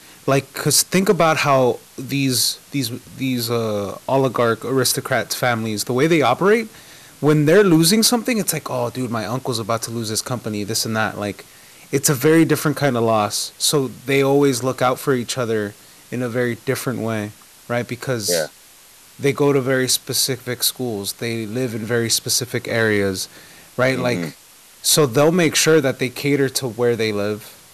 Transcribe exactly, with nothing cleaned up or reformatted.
Like, cause think about how these these these uh, oligarch aristocrats families, the way they operate, when they're losing something, it's like, oh, dude, my uncle's about to lose his company, this and that. Like, it's a very different kind of loss. So they always look out for each other in a very different way, right? Because yeah. they go to very specific schools, they live in very specific areas, right? Mm-hmm. Like, so they'll make sure that they cater to where they live.